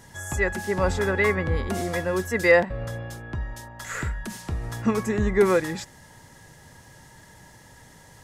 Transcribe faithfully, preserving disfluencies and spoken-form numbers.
Все-таки машина времени именно у тебя. Фу, вот и не говоришь.